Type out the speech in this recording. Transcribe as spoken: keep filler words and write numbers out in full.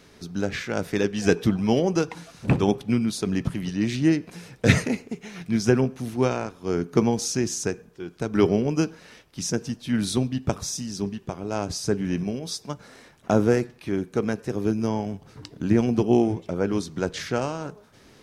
Blachat a fait la bise à tout le monde, donc nous, nous sommes les privilégiés. Nous allons pouvoir commencer cette table ronde qui s'intitule « Zombies par-ci, zombies par-là, salut les monstres », avec comme intervenant Leandro Avalos Blachat,